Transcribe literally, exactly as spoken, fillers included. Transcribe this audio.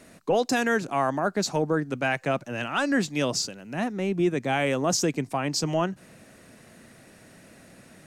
Goaltenders are Marcus Hoberg, the backup, and then Anders Nielsen. And that may be the guy, unless they can find someone.